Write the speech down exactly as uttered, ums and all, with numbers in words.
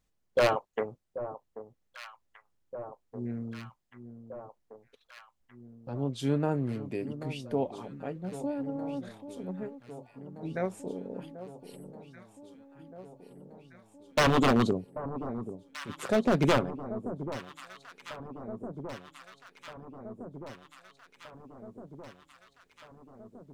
うん。あの十何人で行く人、あんまいなそうやな。その辺。いなそう。あ、もちろん、もちろん。使いたいわけではない。